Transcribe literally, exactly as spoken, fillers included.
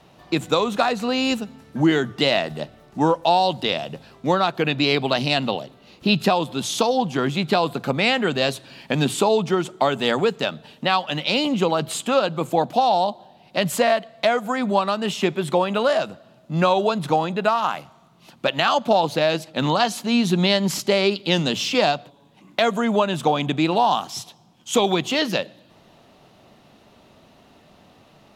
If those guys leave, we're dead. We're all dead. We're not going to be able to handle it. He tells the soldiers, he tells the commander this, and the soldiers are there with them. Now, an angel had stood before Paul and said, everyone on the ship is going to live. No one's going to die. But now Paul says, unless these men stay in the ship, everyone is going to be lost. So which is it?